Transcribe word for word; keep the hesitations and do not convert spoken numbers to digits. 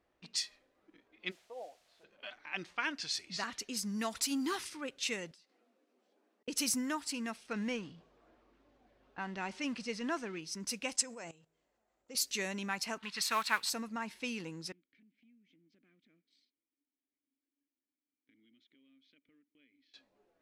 in thought and fantasies. That is not enough, Richard. It is not enough for me. And I think it is another reason to get away. This journey might help me to sort out some of my feelings and confusions about us. Then we must go our separate ways.